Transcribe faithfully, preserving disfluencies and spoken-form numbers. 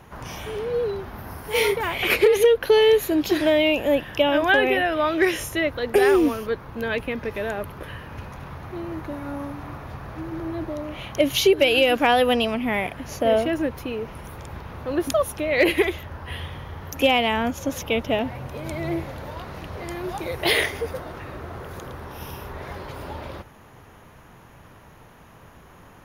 I'm so close and just like, like going I want to get a longer stick like that one, but no, I can't pick it up. There you go. If she bit you, it probably wouldn't even hurt. So yeah, she has no teeth. I'm still scared. Yeah, I know. I'm still scared too. Yeah, yeah I'm scared.